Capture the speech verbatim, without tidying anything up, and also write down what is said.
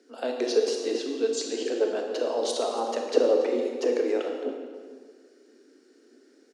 eingesetzt, die zusätzlich Elemente aus der Atemtherapie integrieren.